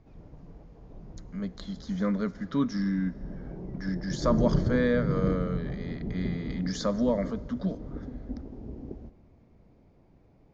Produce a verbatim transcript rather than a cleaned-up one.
mais qui, qui viendrait plutôt du, du, du savoir-faire euh, et, et, et du savoir en fait tout court.